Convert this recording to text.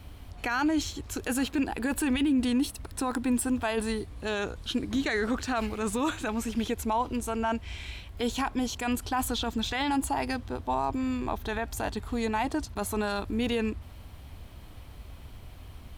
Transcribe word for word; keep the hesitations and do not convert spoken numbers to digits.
gar nicht, zu, also ich bin gehört zu den wenigen, die nicht zu Rocket sind, weil sie äh, schon Giga geguckt haben oder so, da muss ich mich jetzt mouten, sondern ich habe mich ganz klassisch auf eine Stellenanzeige beworben, auf der Webseite Q United, was so eine Medien